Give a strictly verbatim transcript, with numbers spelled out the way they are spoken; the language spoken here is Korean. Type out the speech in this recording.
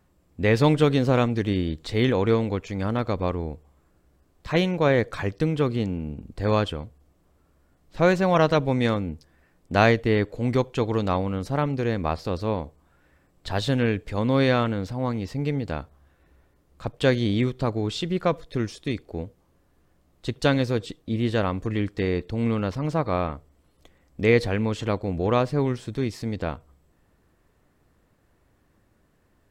내성적인 사람들이 제일 어려운 것 중에 하나가 바로 타인과의 갈등적인 대화죠. 사회생활 하다 보면 나에 대해 공격적으로 나오는 사람들에 맞서서 자신을 변호해야 하는 상황이 생깁니다. 갑자기 이웃하고 시비가 붙을 수도 있고, 직장에서 일이 잘 안 풀릴 때 동료나 상사가 내 잘못이라고 몰아세울 수도 있습니다.